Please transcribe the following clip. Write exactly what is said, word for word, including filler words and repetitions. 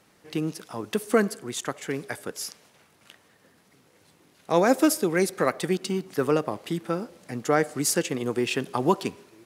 our different restructuring efforts. Our efforts to raise productivity, develop our people, and drive research and innovation are working.